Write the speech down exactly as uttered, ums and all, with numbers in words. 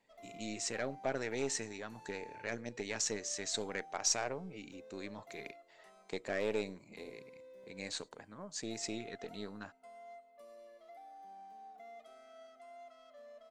y, y será un par de veces, digamos, que realmente ya se, se sobrepasaron y, y tuvimos que, que caer en, eh, en eso, pues, ¿no? Sí, sí, he tenido unas